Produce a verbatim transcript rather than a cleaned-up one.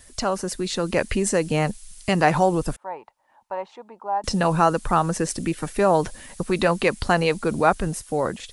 tells us we shall get Pisa again, and I hold with afraid. But I should be glad to know how the promise is to be fulfilled if we don't get plenty of good weapons forged.